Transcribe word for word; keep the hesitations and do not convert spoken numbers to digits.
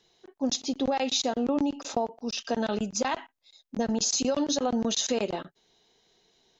Constitueixen l'únic focus canalitzat d'emissions a l'atmosfera.